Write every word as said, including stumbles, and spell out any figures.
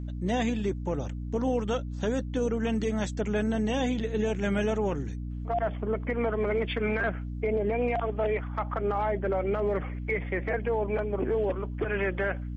nähillik bolar? Bu urda Sowet döwrü bilen deňeşdirilende nähil ilerlemeler boldy? Garaşdyrlyk ýyllarymyň içinde enilen ýagdaý hakyna aýdylarna bir S S R döwründen bir öwürlük derejede